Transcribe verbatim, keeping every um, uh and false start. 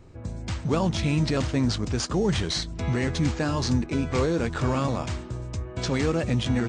Well, change up things with this gorgeous, rare two thousand eight Toyota Corolla. Toyota engineer